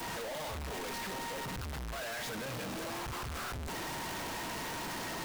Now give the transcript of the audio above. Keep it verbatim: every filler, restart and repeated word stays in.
They all always cool. Might have actually been him.